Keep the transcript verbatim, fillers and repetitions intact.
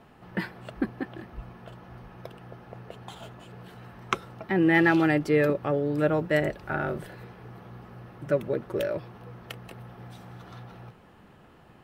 And then I'm going to do a little bit of the wood glue.